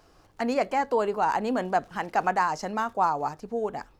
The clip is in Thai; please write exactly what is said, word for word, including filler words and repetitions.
อันนี้อย่าแก้ตัวดีกว่าอันนี้เหมือนแบบหันกลับมาด่าฉันมากกว่าว่ะที่พูดอ่ะ